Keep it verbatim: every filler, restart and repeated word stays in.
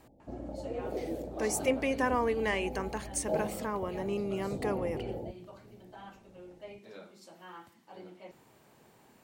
Does dim byd ar ôl i wneud ond ateb yr athrawon yn union gywir.